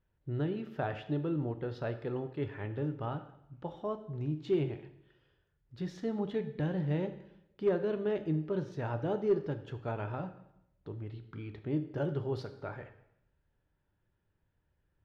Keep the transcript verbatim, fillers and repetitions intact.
नई फैशनेबल मोटरसाइकिलों के हैंडलबार बहुत नीचे हैं, जिससे मुझे डर है कि अगर मैं इन पर ज़्यादा देर तक झुका रहा तो मेरी पीठ में दर्द हो सकता है।